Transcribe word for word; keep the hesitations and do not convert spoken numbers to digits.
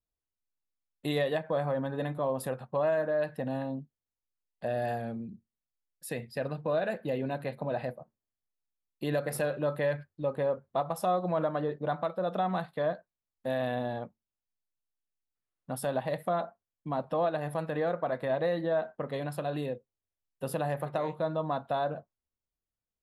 Y ellas, pues, obviamente tienen como ciertos poderes, tienen, eh, sí, ciertos poderes, y hay una que es como la jefa. Y lo que, se, lo que, lo que ha pasado como la mayor, gran parte de la trama es que, eh, no sé, la jefa mató a la jefa anterior para quedar ella, porque hay una sola líder. Entonces la jefa está Ok. buscando matar